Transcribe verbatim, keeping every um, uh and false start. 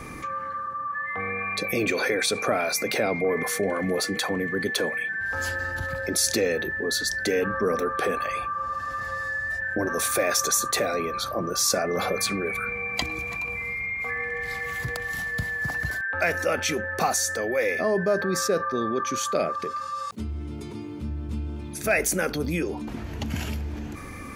To Angel Hair's surprise, the cowboy before him wasn't Tony Rigatoni. Instead, it was his dead brother Penne, one of the fastest Italians on this side of the Hudson River. I thought you passed away. How about we settle what you started? Fight's not with you.